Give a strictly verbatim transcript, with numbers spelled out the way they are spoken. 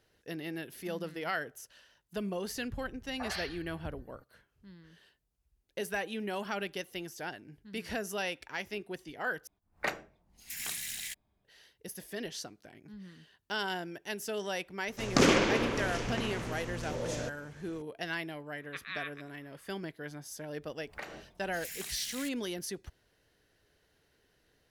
and in a field mm-hmm. of the arts, the most important thing is that you know how to work. Mm. Is that you know how to get things done. Mm-hmm. Because like, I think with the arts is to finish something. Mm-hmm. Um, and so like my thing is, I think there are plenty of writers out there who, and I know writers better than I know filmmakers necessarily, but like that are extremely and super